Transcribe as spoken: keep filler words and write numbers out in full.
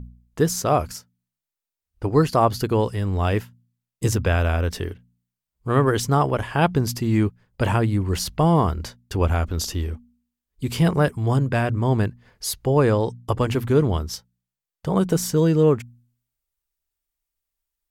This sucks. The worst obstacle in life is a bad attitude. Remember, it's not what happens to you, but how you respond to what happens to you. You can't let one bad moment spoil a bunch of good ones. Don't let the silly little